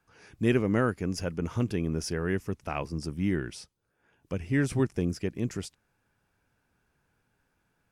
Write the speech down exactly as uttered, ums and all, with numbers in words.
Native Americans had been hunting in this area for thousands of years. But here's where things get interesting.